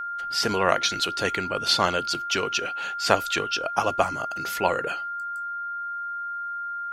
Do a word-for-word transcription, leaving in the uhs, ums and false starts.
Similar actions were taken by the synods of Georgia, South Georgia, Alabama, and Florida.